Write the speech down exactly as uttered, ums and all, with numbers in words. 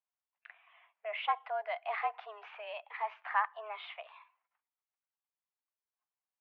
Le château de Erakim-Seh restera inachevé.